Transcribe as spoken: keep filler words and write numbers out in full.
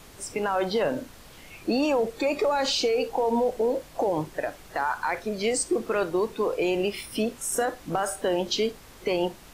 esse final de ano. E o que que eu achei como um contra, tá? Aqui diz que o produto ele fixa bastante tempo